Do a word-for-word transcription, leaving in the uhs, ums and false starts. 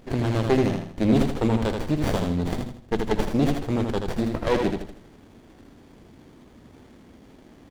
meiner Dinge, die nicht kommutativ sein müssen, wird als nicht kommutativ augenblicklich